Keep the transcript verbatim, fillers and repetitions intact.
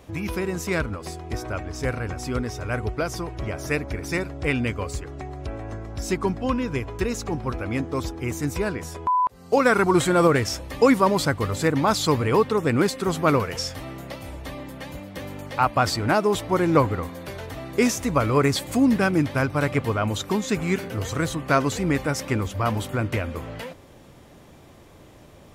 Diferenciarnos, establecer relaciones a largo plazo y hacer crecer el negocio. Se compone de tres comportamientos esenciales. Hola revolucionadores, hoy vamos a conocer más sobre otro de nuestros valores. Apasionados por el logro. Este valor es fundamental para que podamos conseguir los resultados y metas que nos vamos planteando.